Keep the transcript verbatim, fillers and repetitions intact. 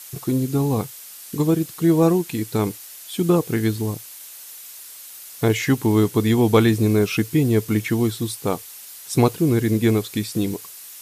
Так и не дала. Говорит, криворукие там, сюда привезла. Ощупываю под его болезненное шипение плечевой сустав. Смотрю на рентгеновский снимок.